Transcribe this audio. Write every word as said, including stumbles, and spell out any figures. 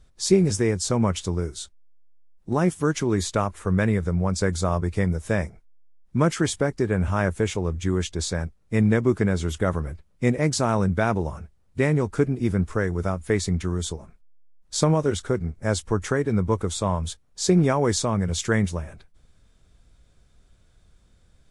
seeing as they had so much to lose. Life virtually stopped for many of them once exile became the thing. Much respected and high official of Jewish descent, in Nebuchadnezzar's government, in exile in Babylon, Daniel couldn't even pray without facing Jerusalem. Some others couldn't, as portrayed in the Book of Psalms, sing Yahweh's song in a strange land.